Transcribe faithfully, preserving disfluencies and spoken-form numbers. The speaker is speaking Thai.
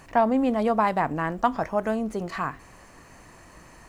เราไม่มีนโยบายแบบนั้นต้องขอโทษด้วยจริงๆค่ะ